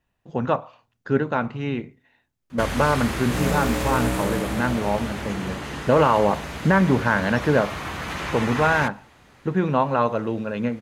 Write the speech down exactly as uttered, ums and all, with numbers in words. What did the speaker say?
ทุกคนก็คือด้วยความที่แบบบ้านมันพื้นที่บ้านมันกว้างเขาเลยแบบนั่งล้อมกันเต็มเลยแล้วเราอ่ะนั่งอยู่ห่างอะนะคือแบบสมมุติว่าลูกพี่ลูกน้องเรากับลุงอะไรเงี้ย